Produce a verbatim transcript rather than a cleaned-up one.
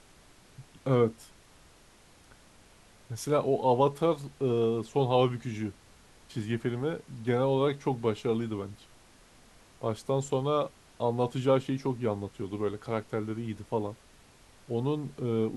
Evet. Mesela o Avatar e, Son Hava Bükücü çizgi filmi genel olarak çok başarılıydı bence. Baştan sona anlatacağı şeyi çok iyi anlatıyordu. Böyle karakterleri iyiydi falan. Onun